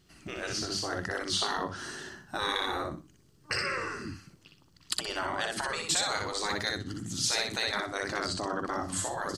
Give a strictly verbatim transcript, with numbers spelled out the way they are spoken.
business like that. And so, uh, you know, and for me too, it was like a, the same thing I think I was talking about before.